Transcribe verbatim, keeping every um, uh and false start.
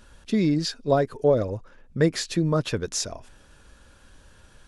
Cheese, like oil, makes too much of itself.